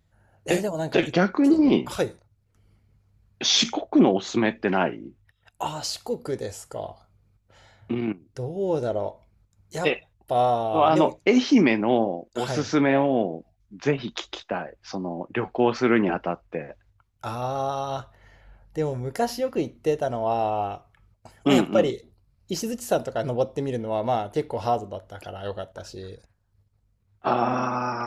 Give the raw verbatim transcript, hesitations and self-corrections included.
え、え、でもなんか、じゃあ逆に、はい。四国のおすすめってない？あ、四国ですか。うん。どうだろう。やっえ、ぱ、でも、あの、愛媛のおはい。すすめをぜひ聞きたい。その、旅行するにあたって。あー、でも昔よく言ってたのは、まあ、やっぱうんり、石鎚山とか登ってみるのは、まあ結構ハードだったからよかったし、うん。あ